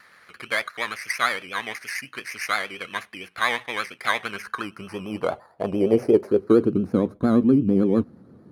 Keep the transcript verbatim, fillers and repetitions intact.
of Quebec form a society, almost a secret society that must be as powerful as the Calvinist clique in Geneva, and the initiates refer to themselves proudly, male or